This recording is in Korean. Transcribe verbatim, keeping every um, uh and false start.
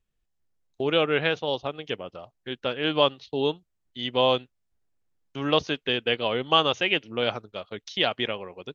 고려를 해서 사는 게 맞아. 일단 일 번 소음, 이 번 눌렀을 때 내가 얼마나 세게 눌러야 하는가. 그걸 키압이라고 그러거든.